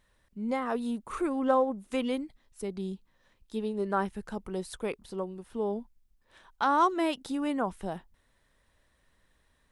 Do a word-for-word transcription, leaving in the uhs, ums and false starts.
"Now, you cruel old villain," said he, giving the knife a couple of scrapes along the floor, "I'll make you an offer."